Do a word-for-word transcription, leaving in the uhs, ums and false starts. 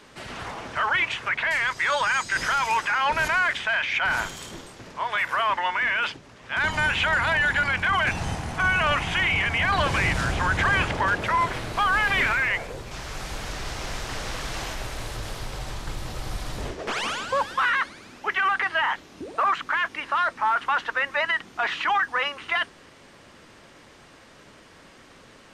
To reach the camp, you'll have to travel down an access shaft. Only problem is, I'm not sure how you're gonna do it. I don't see any elevators or transport tubes or anything. Would you look at that? Those crafty Tharpods must have invented a short-range jet